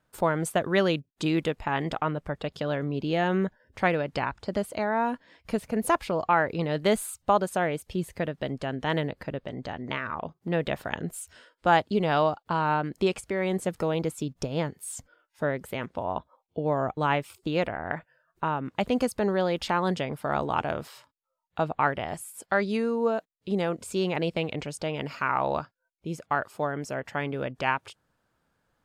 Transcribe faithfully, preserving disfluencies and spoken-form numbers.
forms that really do depend on the particular medium try to adapt to this era. Because conceptual art, you know, this Baldessari's piece could have been done then and it could have been done now. No difference. But, you know, um, the experience of going to see dance, for example, or live theater, um, I think has been really challenging for a lot of of artists. Are you, you know, seeing anything interesting in how these art forms are trying to adapt?